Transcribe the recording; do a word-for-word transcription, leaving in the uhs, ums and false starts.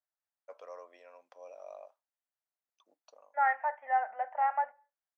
però rovinano un po' la... tutto, no? No, infatti la, la trama